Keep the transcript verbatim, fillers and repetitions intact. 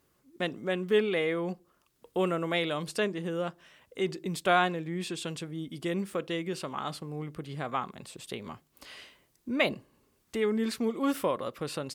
man, man vil lave under normale omstændigheder et, en større analyse, sådan så vi igen får dækket så meget som muligt på de her varmvandssystemer. Men det er jo en lille smule udfordret på sådan